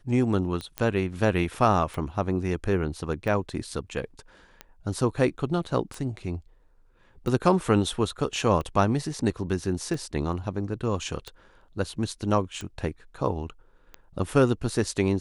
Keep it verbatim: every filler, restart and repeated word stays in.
Newman was very, very far from having the appearance of a gouty subject, and so Kate could not help thinking. But the conference was cut short by Missus Nickleby's insisting on having the door shut, lest Mister Noggs should take cold, and further persisting in